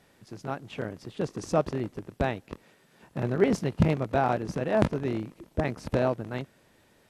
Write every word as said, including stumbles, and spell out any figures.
It's not insurance. It's just a subsidy to the bank. And the reason it came about is that after the banks failed in nineteen